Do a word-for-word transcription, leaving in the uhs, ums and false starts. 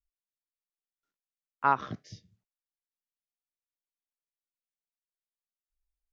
acht